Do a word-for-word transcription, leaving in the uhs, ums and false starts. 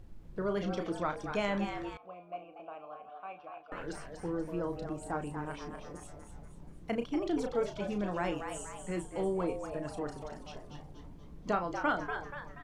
The relationship was rocked again when many of the nine eleven hijackers were revealed to be Saudi nationals. And the kingdom's approach to human rights has always been a source of tension. Donald Trump